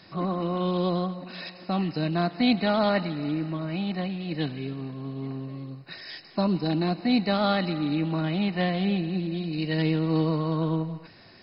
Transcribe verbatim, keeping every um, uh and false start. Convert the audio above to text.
Samjana Sidali mai rai rayo Samjana Sidali mai rai rayo